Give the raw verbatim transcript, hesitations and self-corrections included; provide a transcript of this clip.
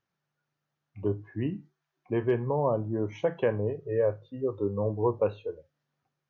Depuis, l'événement a lieu chaque année et attire de nombreux passionnés.